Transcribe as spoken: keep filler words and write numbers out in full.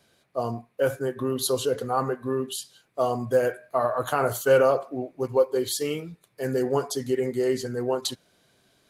um, ethnic groups, socioeconomic groups um, that are, are kind of fed up w with what they've seen, and they want to get engaged and they want to